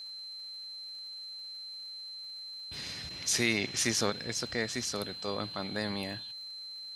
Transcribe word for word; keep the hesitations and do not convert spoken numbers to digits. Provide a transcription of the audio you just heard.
Sí, sí, sobre eso que decís, sobre todo en pandemia.